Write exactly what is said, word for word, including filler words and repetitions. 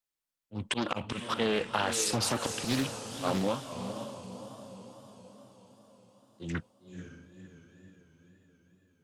On tourne à peu près à cent cinquante mille par mois. Et du